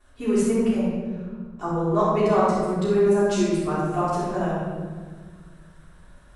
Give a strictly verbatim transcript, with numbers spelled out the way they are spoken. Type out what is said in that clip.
He was thinking, I will not be daunted from doing as I choose by the thought of her.